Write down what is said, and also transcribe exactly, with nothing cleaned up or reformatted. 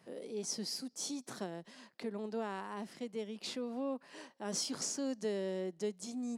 et ce sous-titre que l'on doit à Frédéric Chauveau, un sursaut de, de dignité